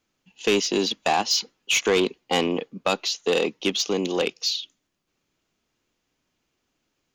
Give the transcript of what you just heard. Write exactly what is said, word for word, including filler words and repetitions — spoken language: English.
faces Bass Strait and butts the Gippsland Lakes.